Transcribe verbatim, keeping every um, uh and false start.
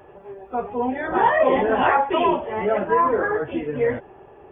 You're right. Yeah,